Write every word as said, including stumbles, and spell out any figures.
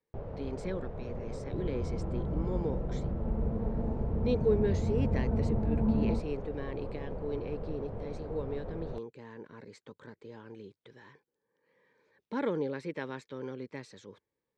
Seurapiireissä yleisesti momoksi. Niin kuin myös siitä, että se pyrkii esiintymään ikään kuin ei kiinnittäisi huomiota mihinkään aristokratiaan liittyvään. Baronilla sitä vastoin oli tässä suhteessa